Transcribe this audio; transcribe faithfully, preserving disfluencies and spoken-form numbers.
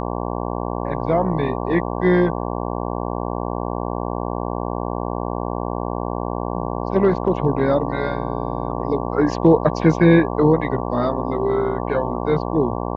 exam में एक चलो इसको छोड़ो यार, मैं मतलब इसको अच्छे से वो नहीं कर पाया, मतलब क्या बोलते हैं इसको